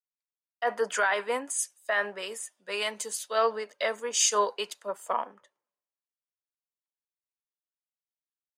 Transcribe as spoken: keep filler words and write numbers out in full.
At the drive-ins, fan base began to swell with every show it performed.